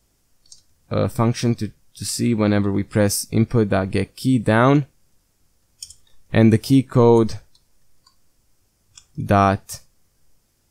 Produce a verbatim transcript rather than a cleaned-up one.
uh, function to, to see whenever we press input.getKey down, and the key code dot